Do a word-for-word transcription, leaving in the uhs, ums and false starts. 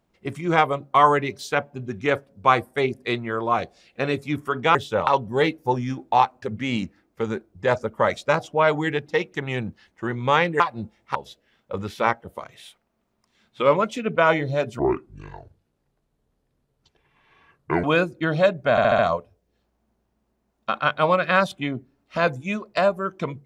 if you haven't already accepted the gift by faith in your life. And if you forgot yourself, how grateful you ought to be for the death of Christ. That's why we're to take communion, to remind ourselves of the sacrifice. So I want you to bow your heads right now. And with your head bowed, I, I want to ask you, have you ever completely